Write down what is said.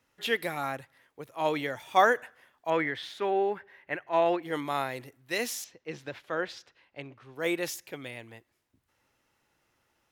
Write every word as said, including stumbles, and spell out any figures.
your God with all your heart, all your soul, and all your mind. This is the first and greatest commandment.